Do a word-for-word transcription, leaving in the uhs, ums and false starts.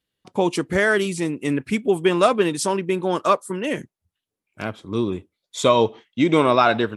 culture parodies and, and the people have been loving it. It's only been going up from there. Absolutely. So you're doing a lot of different